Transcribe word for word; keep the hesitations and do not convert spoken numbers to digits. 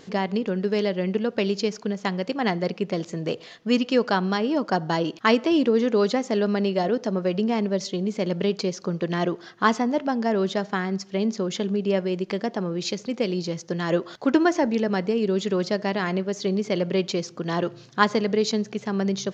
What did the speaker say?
గారిని రెండు వేల రెండులో పెళ్లి చేసుకున్న సంగతి మనందరికీ తెలిసిందే. వీరికి ఒక అమ్మాయి, ఒక అబ్బాయి. అయితే ఈ రోజు రోజా సెల్వమణి గారు తమ వెడ్డింగ్ యానివర్సరీని సెలబ్రేట్ చేసుకుంటున్నారు. ఆ సందర్భంగా రోజా ఫ్యాన్స్, ఫ్రెండ్స్ సోషల్ మీడియా వేదికగా తమ విషెస్ ని తెలియజేస్తున్నారు. కుటుంబ సభ్యుల మధ్య ఈ రోజు రోజా గారు యానివర్సరీని సెలబ్రేట్ చేసుకున్నారు. ఆ సెలబ్రేషన్స్ కి సంబంధించిన